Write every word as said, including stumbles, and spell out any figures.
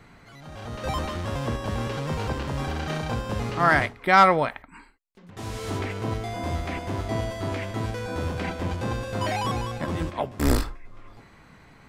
Alright, got away. Oh, pfft.